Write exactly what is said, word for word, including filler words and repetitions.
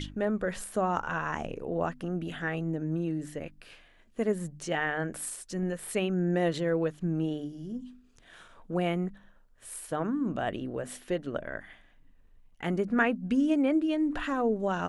Remember saw I walking behind the music that has danced in the same measure with me, when somebody was fiddler, and it might be an Indian powwow